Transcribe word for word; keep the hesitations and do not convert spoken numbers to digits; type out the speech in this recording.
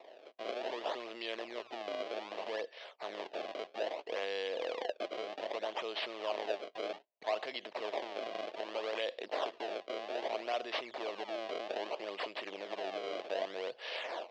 Konuştuğunuz bir önemi yok değil mi? Önümüzde hani eee okuldan çalıştığınız zaman parka gidip çalıştığınız konuda böyle sen neredesin ki orada konuşmuyor musun tribüne gidelim falan böyle